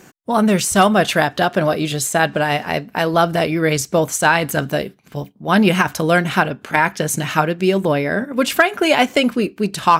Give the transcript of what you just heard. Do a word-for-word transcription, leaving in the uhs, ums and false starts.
Well, and there's so much wrapped up in what you just said, but I, I, I love that you raised both sides of the, well, one, you have to learn how to practice and how to be a lawyer, which frankly, I think we, we talk